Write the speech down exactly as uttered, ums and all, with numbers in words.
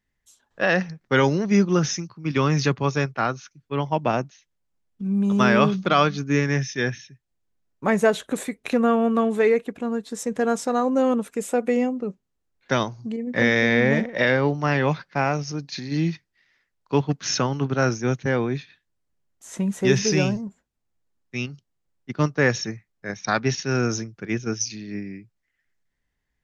É, foram um vírgula cinco milhões de aposentados que foram roubados. A maior Meu fraude do I N S S. Mas acho que, eu fico, que não, não veio aqui para notícia internacional, não. Eu não fiquei sabendo. Então, Ninguém me contou, né? é, é o maior caso de corrupção no Brasil até hoje. Sim, E seis assim, bilhões. sim, o que acontece? É, sabe essas empresas de